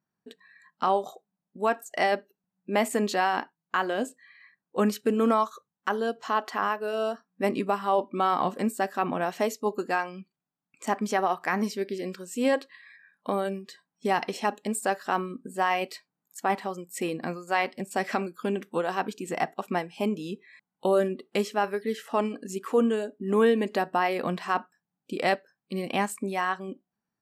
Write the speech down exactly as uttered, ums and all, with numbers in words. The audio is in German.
auch WhatsApp, Messenger, alles. Und ich bin nur noch alle paar Tage, wenn überhaupt, mal auf Instagram oder Facebook gegangen. Das hat mich aber auch gar nicht wirklich interessiert. Und ja, ich habe Instagram seit zweitausendzehn, also seit Instagram gegründet wurde, habe ich diese App auf meinem Handy. Und ich war wirklich von Sekunde null mit dabei und habe die App in den ersten Jahren